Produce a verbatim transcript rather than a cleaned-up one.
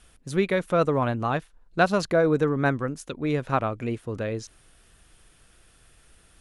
As we go further on in life, let us go with the remembrance that we have had our gleeful days.